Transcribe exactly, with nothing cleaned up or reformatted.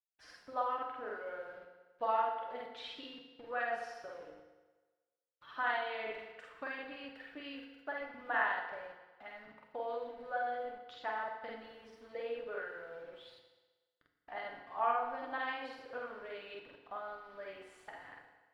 Slaughterer bought a cheap vessel, hired twenty-three phlegmatic and cold-blooded Japanese laborers, and organized a raid on Laysan.